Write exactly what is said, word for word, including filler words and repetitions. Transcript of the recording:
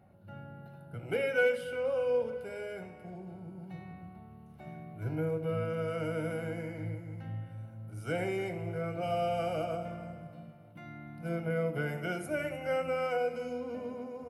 que me deixou o tempo de meu bem desenganar, de meu bem desenganado.